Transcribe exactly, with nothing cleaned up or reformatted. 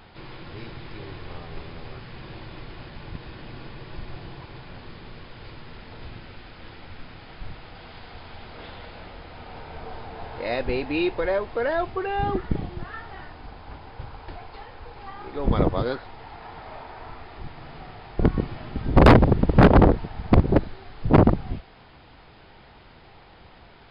Yeah, baby, put out, put out, put out. There you go, motherfuckers.